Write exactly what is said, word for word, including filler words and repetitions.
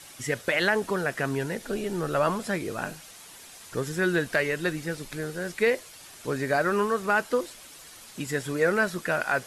Y se pelan con la camioneta, oye, nos la vamos a llevar. Entonces el del taller le dice a su cliente, ¿sabes qué? Pues llegaron unos vatos y se subieron a su, a